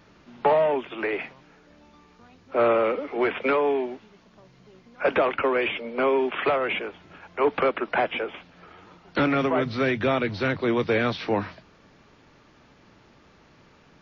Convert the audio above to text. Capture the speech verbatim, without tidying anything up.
baldly, uh, with no adulteration, no flourishes, no purple patches. In other words, they got exactly what they asked for.